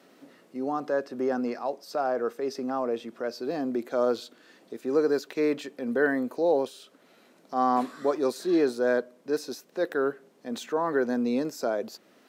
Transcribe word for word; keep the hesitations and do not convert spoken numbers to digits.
You want that to be on the outside or facing out as you press it in, because if you look at this cage and bearing close, um, what you'll see is that this is thicker and stronger than the insides.